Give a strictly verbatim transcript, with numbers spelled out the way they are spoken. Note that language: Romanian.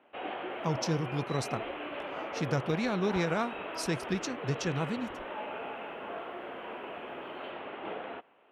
au cerut lucrul ăsta. Și datoria lor era să explice de ce n-a venit.